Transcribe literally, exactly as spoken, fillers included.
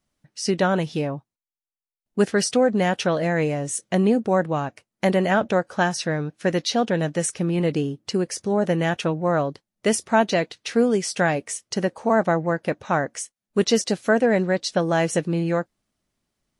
Sudonahue. With restored natural areas, a new boardwalk, and an outdoor classroom for the children of this community to explore the natural world, this project truly strikes to the core of our work at Parks, which is to further enrich the lives of New York